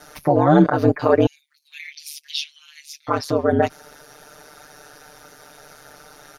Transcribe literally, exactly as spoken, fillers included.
form of encoding required specialized crossover mechanisms.